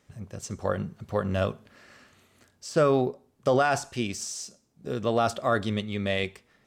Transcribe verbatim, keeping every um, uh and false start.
I think that's important, important note. So the last piece, the, the last argument you make